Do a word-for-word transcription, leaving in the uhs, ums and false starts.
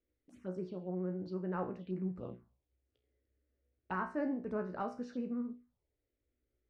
Versicherungen so genau unter die Lupe. BaFin bedeutet ausgeschrieben